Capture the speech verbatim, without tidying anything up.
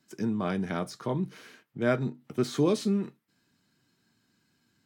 in mein Herz kommen, werden Ressourcen